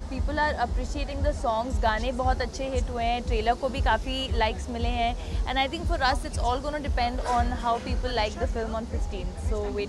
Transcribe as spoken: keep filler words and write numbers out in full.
people are appreciating the songs, गाने बहुत अच्छे हिट हुए हैं, ट्रेलर को भी काफ़ी लाइक्स मिले हैं, and I think for us it's all gonna depend on how people like the film on fifteen, so wait